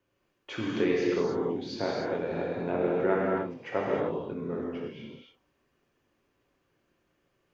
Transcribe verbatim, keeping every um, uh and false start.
Two days ago you said that I had never dreamt of travel in the Mauritius.